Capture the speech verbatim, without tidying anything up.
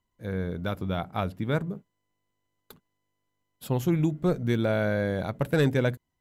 eh, dato da Altiverb. Sono solo i loop del, appartenenti alla